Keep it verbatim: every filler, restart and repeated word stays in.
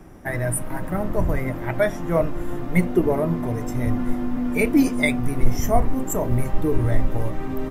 Virus আক্রান্ত হয়ে আটাশ জন মৃত্যুবরণ করেছেন। এটি একদিনে সর্বোচ্চ মৃত্যুর রেকর্ড।